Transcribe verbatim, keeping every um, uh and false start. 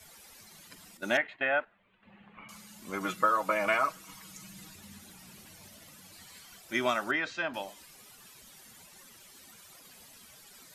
The next step, move his barrel band out. We want to reassemble